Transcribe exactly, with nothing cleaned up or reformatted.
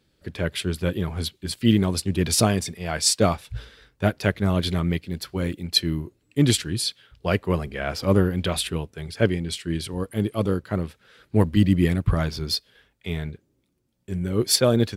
architectures that, you know, has, is feeding all this new data science and A I stuff. That technology is now making its way into industries like oil and gas, other industrial things, heavy industries, or any other kind of more B two B enterprises. And in those selling it to